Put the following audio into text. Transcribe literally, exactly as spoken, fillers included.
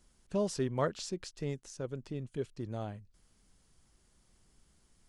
Felsi, March sixteenth, seventeen fifty-nine.